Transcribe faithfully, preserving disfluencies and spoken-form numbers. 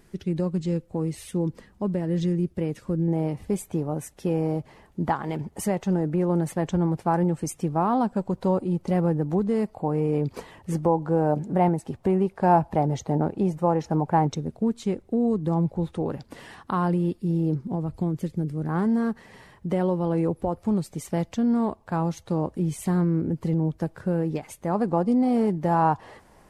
događaje koji su obeležili prethodne festivalske dane. Svečano je bilo na svečanom otvaranju festivala, kako to i treba da bude, koje je zbog vremenskih prilika premešteno iz dvorišta Mokranjčeve kuće u Dom kulture. Ali i ova koncertna dvorana delovalo je u potpunosti svečano, kao što i sam trenutak jeste. Ove godine da